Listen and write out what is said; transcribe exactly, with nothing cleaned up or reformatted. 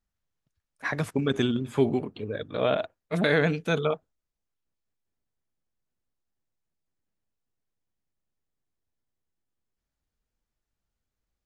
حاجه في قمه الفجور كده، اللي هو فاهم انت اللي هو.